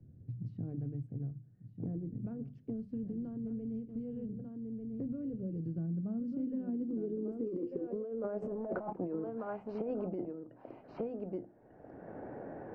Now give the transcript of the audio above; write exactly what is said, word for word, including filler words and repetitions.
dışarıda mesela. Yani ben küçükken sürdüğümde annem beni hep uyarırdı. Annem beni ve böyle böyle düzeldi. Bazı şeyler ailede uyarılması gerekiyor. Bunların arsızına katmıyorum. Şey gibi diyorum. Şey gibi